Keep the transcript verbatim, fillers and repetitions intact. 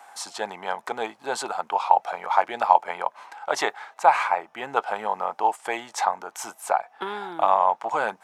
时间里面，跟了认识了很多好朋友，海边的好朋友，而且在海边的朋友呢，都非常的自在，嗯，呃，不会很